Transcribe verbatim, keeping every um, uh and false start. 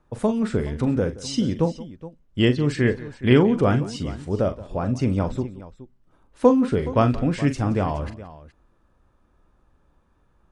风水中的气动，也就是流转起伏的环境要素。风水观同时强调